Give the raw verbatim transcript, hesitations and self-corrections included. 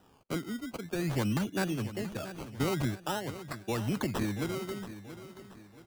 And even for days you might not even think of, we'll do all of it, or you can do literally